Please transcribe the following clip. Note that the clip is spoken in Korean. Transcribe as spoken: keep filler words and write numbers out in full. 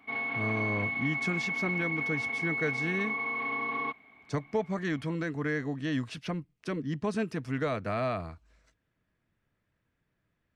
어, 이천십삼 년부터 이십칠 년까지 적법하게 유통된 고래고기의 육십삼 점 이 퍼센트에 불과하다.